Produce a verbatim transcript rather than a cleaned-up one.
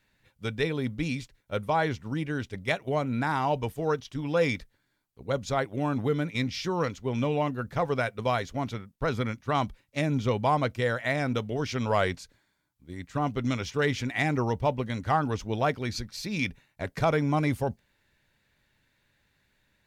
The Daily Beast advised readers to get one now before it's too late. The website warned women insurance will no longer cover that device once President Trump ends Obamacare and abortion rights. The Trump administration and a Republican Congress will likely succeed at cutting money for